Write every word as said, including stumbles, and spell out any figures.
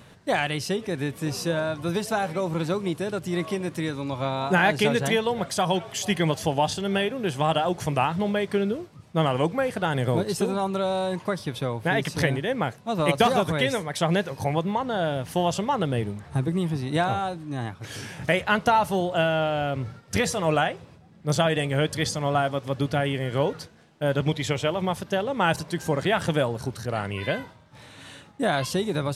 Ja, nee, zeker. Dit is, uh, dat wisten we eigenlijk overigens ook niet, hè? Dat hier een kindertriathlon nog uh, nou ja, kindertriathlon, maar ik zag ook stiekem wat volwassenen meedoen. Dus we hadden ook vandaag nog mee kunnen doen. Dan hadden we ook meegedaan in Roods. Is dat een andere een kwartje of zo? Of nee, iets, ik heb uh, geen idee, maar ik dacht dat de kinderen... Maar ik zag net ook gewoon wat mannen, volwassen mannen meedoen. Heb ik niet gezien. Ja, oh. nou ja, goed. Hey, aan tafel uh, Tristan Olij. Dan zou je denken, hey, Tristan Olij, wat, wat doet hij hier in Rood? Uh, dat moet hij zo zelf maar vertellen. Maar hij heeft het natuurlijk vorig jaar geweldig goed gedaan hier, hè? Ja, zeker. Dat was